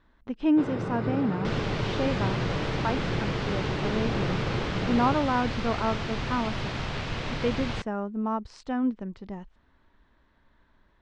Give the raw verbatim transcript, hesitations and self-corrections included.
The kings of Sabena, Sheba, spice country of the Arabians, were not allowed to go out of their palaces. If they did so, the mob stoned them to death.